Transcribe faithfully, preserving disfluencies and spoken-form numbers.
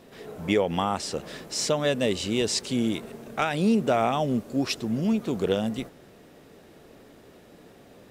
Biomassa são energias que ainda há um custo muito grande